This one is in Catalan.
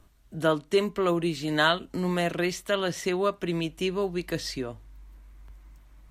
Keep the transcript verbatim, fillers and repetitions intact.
Del temple original només resta la seua primitiva ubicació.